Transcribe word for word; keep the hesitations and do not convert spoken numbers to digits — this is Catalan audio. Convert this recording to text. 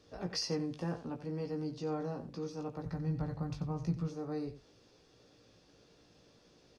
exempta la primera mitja hora d'ús de l'aparcament per a qualsevol tipus de vehicle.